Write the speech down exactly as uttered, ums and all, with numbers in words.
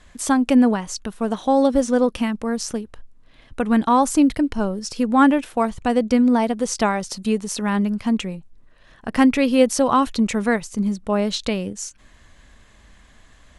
sunk in the west before the whole of his little camp were asleep. But when all seemed composed, he wandered forth by the dim light of the stars to view the surrounding country, a country he had so often traversed in his boyish days.